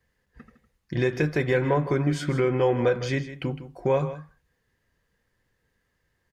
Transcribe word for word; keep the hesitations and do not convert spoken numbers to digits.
Il était également connu sous le nom Majid Touggourt.